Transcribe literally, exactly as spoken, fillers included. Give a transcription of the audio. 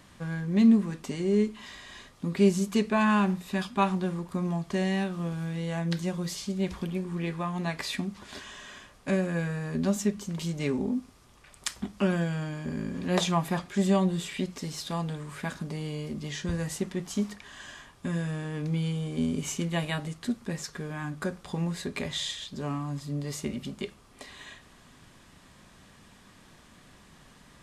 euh, mes nouveautés. Donc n'hésitez pas à me faire part de vos commentaires euh, et à me dire aussi les produits que vous voulez voir en action euh, dans ces petites vidéos. Euh, là je vais en faire plusieurs de suite, histoire de vous faire des, des choses assez petites. Euh, mais essayez de les regarder toutes parce qu'un code promo se cache dans une de ces vidéos.